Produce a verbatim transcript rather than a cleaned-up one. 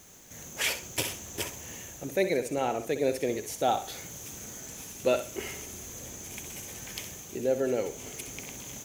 I'm thinking it's not. I'm thinking it's going to get stopped. But you never know.